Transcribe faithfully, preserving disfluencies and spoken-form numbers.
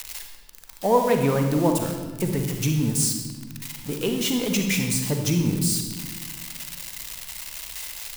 or regulate the water if they had genius. The ancient Egyptians had genius.